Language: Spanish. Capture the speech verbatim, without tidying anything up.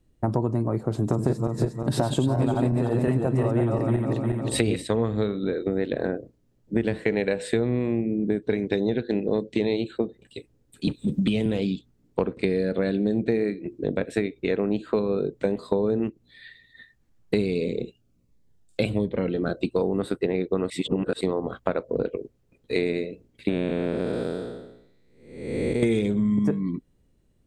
Tampoco tengo hijos, entonces, entonces o sea, asumo que la gente de treinta todavía no tiene. Sí, somos de, de la, de la generación de treintañeros que no tiene hijos y, que, y bien ahí, porque realmente me parece que criar un hijo tan joven eh, es muy problemático. Uno se tiene que conocer muchísimo más para poder eh, criar. Eh,